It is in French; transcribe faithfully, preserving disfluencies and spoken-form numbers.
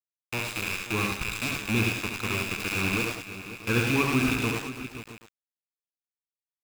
Avec moi,